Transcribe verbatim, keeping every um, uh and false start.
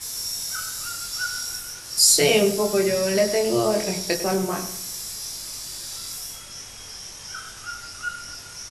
Sí, un poco yo le tengo respeto al mar.